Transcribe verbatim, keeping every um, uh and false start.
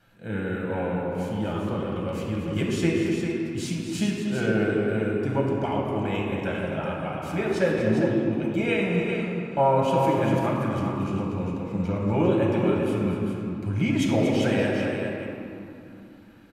øh, og fire andre, eller der var fire, der var hjemsendt i sin tid. Øh, det var på baggrund af, at der, der var et flertal i regeringen, og så fik han fremstillet sådan på en sådan måde, at det var sådan politisk årsager,